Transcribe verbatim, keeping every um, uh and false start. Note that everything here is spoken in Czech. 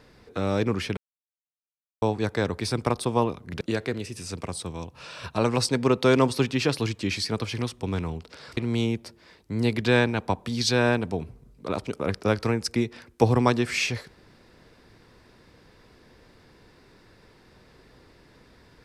jednoduše v jaké roky jsem pracoval, kde, jaké měsíce jsem pracoval. Ale vlastně bude to jenom složitější a složitější si na to všechno vzpomenout. Mít někde na papíře nebo elektronicky pohromadě všech